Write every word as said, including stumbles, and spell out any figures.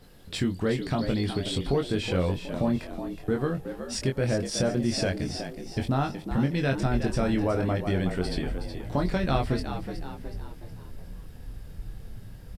Two great companies which support this show, Coink River, skip ahead seventy seconds. If not, permit me that time to tell you why they might be of interest to you. CoinKite offers